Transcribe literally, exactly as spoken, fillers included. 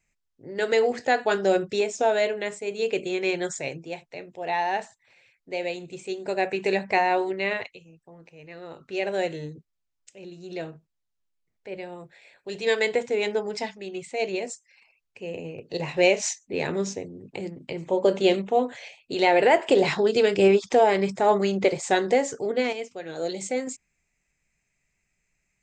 no me gusta cuando empiezo a ver una serie que tiene, no sé, diez temporadas de veinticinco capítulos cada una, eh, como que no pierdo el, el hilo. Pero últimamente estoy viendo muchas miniseries que las ves, digamos, en, en, en poco tiempo. Y la verdad que las últimas que he visto han estado muy interesantes. Una es, bueno, adolescencia.